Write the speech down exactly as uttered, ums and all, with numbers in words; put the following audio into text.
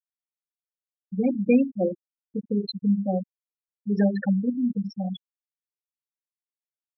Red Baker, he said to himself, without completing the search.